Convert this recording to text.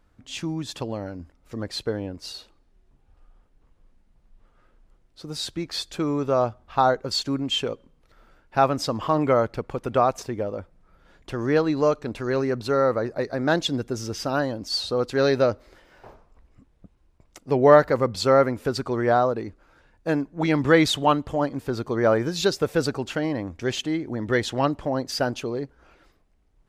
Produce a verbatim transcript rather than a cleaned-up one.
choose to learn from experience. So this speaks to the heart of studentship, having some hunger to put the dots together, to really look and to really observe. I, I, I mentioned that this is a science, so it's really the, the work of observing physical reality. And we embrace one point in physical reality. This is just the physical training, drishti. We embrace one point sensually.